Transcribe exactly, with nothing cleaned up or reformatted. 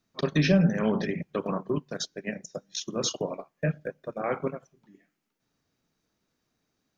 quattordicenne Audrey, dopo una brutta esperienza vissuta a scuola, è affetta da agorafobia.